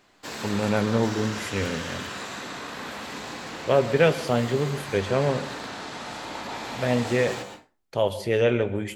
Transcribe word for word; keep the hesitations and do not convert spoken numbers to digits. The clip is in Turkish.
Bunun önemli olduğunu düşünüyorum yani. Valla biraz sancılı bir süreç ama bence tavsiyelerle bu iş